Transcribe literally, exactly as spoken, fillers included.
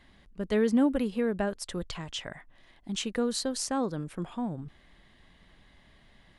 but there is nobody hereabouts to attach her, and she goes so seldom from home.